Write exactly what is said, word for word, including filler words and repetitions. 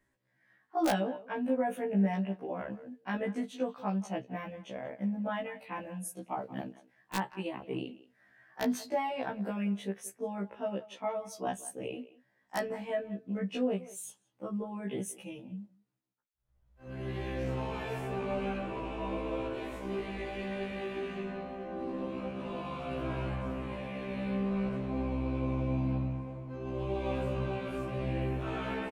Hello, I'm the Reverend Amanda Bourne. I'm a digital content manager in the Minor Canons department at the Abbey. And today I'm going to explore poet Charles Wesley and the hymn, Rejoice, the Lord is King.